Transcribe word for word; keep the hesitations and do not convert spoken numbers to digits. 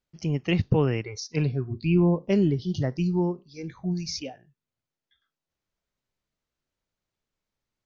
tiene tres poderes: el ejecutivo, el legislativo y el judicial.